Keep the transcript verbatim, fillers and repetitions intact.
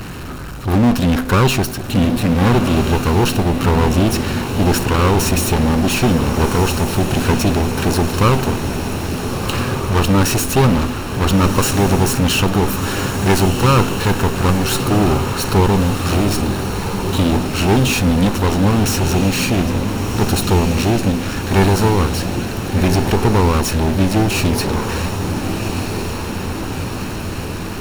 внутренних качеств и энергии для того, чтобы проводить и выстраивать систему обучения. Для того, чтобы вы приходили к результату, важна система, важна последовательность шагов. Результат — это про мужскую сторону жизни. И женщине нет возможности за мужчиной эту сторону жизни реализовать в виде преподавателя, в виде учителя.